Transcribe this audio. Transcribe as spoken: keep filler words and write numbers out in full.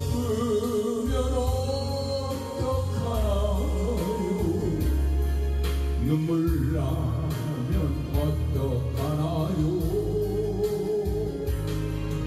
눈물 나면 어떡하나요?